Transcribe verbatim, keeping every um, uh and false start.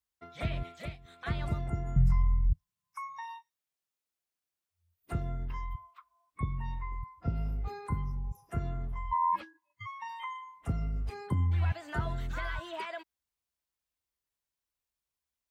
Yeah, yeah, I am a